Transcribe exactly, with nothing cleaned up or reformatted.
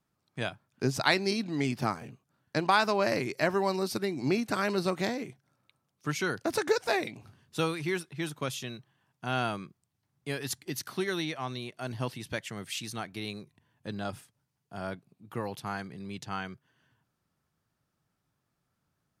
Yeah. Is I need me time. And by the way, everyone listening, me time is okay. For sure. That's a good thing. So here's here's a question. Um, you know, it's it's clearly on the unhealthy spectrum if she's not getting enough uh, girl time and me time.